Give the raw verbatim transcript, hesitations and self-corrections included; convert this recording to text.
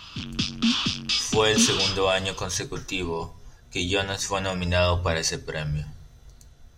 Fue el segundo año consecutivo que Jonas fue nominado para ese premio.